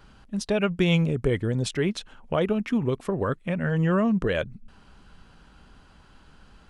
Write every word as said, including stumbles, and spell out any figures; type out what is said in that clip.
Instead of being a beggar in the streets, why don't you look for work and earn your own bread?